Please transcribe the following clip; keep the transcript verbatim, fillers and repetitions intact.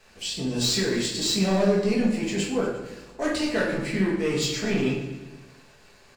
in this series to see how other datum features work, or take our computer-based training